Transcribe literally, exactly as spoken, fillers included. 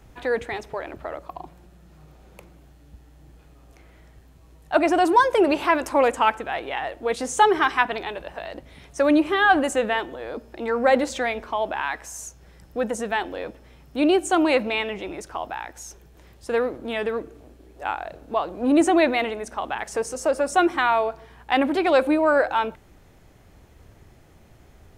a transport and a protocol. Okay, so there's one thing that we haven't totally talked about yet, which is somehow happening under the hood. So when you have this event loop and you're registering callbacks with this event loop, you need some way of managing these callbacks. So there, you know, there, uh, well, you need some way of managing these callbacks. So, so, so, so somehow, and in particular, if we were um,